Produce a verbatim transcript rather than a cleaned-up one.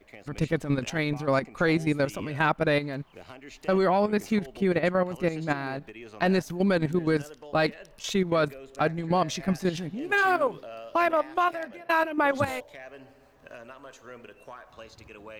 for tickets, and the trains were like crazy. There was something happening, and so we were all in this huge queue, and everyone was getting mad. And this woman who was like, she was a new mom, she comes in and she's like, no, I'm a mother, get out of my way. Not much room, but a quiet place to get away.